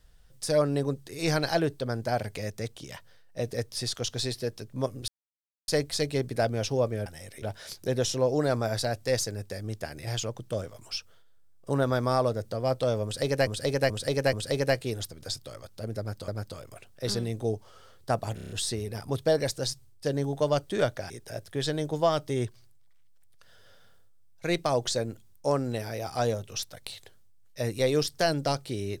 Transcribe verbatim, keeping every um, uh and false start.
Se on niin kuin ihan älyttömän tärkeä tekijä. Et, et siis, koska siis, et, et, se, sekin pitää myös huomioida. Et jos sulla on unelma ja sä et tee sen eteen mitään, niin eihän sulla ole kuin toivomus. Unelma ja mä aloitan, että on vaan toivomus. Eikä tämä eikä tämä, eikä tämä, eikä tämä kiinnosta, mitä sä toivot tai mitä mä, to, mä toivon. Ei mm. se niin kuin tapahdu siinä. Mutta pelkästään se niin kuin kova työkään. Että kyllä se niin kuin vaatii ripauksen onnea ja ajoitustakin. Ja just tämän takia